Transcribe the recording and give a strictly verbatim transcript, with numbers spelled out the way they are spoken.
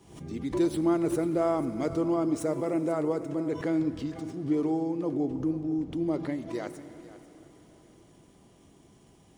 dibite sumana sanda matono amisa baranda alwati banda kan kitu fubero na gobdumbu tuma kan itiasa